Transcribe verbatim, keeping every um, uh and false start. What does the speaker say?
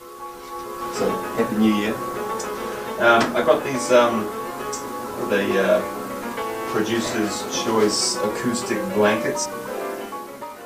So, Happy New Year. Um, I got these, um, the uh, Producer's Choice acoustic blankets.